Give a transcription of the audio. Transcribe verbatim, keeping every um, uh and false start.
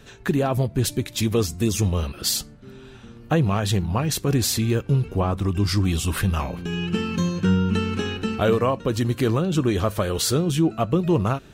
criavam perspectivas desumanas. A imagem mais parecia um quadro do juízo final. A Europa de Michelangelo e Rafael Sanzio abandonaram